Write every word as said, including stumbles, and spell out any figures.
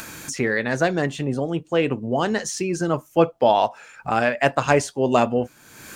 here. And as I mentioned, he's only played one season of football uh, at the high school level